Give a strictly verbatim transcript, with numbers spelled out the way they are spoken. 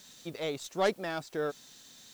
A strike master